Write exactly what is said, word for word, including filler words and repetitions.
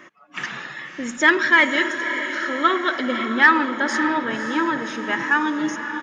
D tamxaleft texleḍ lehna n tasmuḍi-nni d ccbaḥa n yisennanen.